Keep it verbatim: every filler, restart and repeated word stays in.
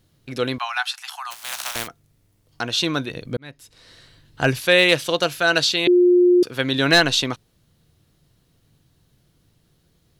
גדולים בעולם שתליחו להוביל אחריהם. אנשים, באמת, אלפי, עשרות אלפי אנשים ומיליוני אנשים